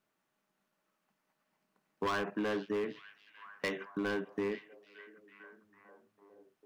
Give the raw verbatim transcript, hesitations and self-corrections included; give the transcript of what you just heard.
Y plus Z, X plus Z,